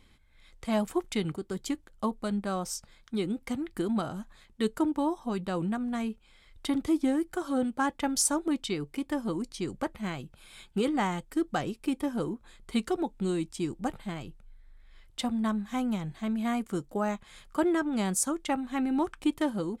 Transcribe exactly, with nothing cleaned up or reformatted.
Theo phúc trình của tổ chức Open Doors, những cánh cửa mở được công bố hồi đầu năm nay, trên thế giới có hơn ba trăm sáu mươi triệu Kitô hữu chịu bách hại, nghĩa là cứ bảy Kitô hữu thì có một người chịu bách hại. Trong năm hai nghìn không trăm hai mươi hai vừa qua, có năm nghìn sáu trăm hai mươi mốt Kitô hữu